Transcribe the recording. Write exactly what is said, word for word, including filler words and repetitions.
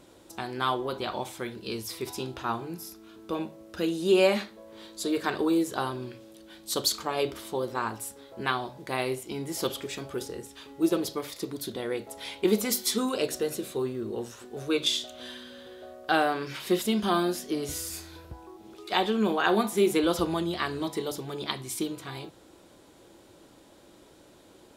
and now what they're offering is fifteen pounds per year, so you can always um subscribe for that. Now guys, in this subscription process, Wisdom is profitable to direct. If it is too expensive for you, of, of which um fifteen pounds is, I don't know, I want to say it's a lot of money and not a lot of money at the same time.